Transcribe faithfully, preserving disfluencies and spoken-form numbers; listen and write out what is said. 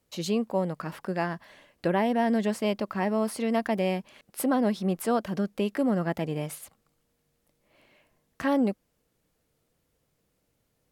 主人公の家福がドライバーの女性と会話をする中で妻の秘密をたどっていく物語です。カンヌ